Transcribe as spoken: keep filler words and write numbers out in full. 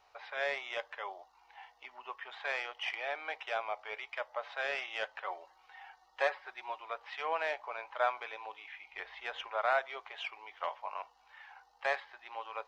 sei H U. I W sei O C M chiama per I K sei H U. Test di modulazione con entrambe le modifiche, sia sulla radio che sul microfono. Test di modulazione.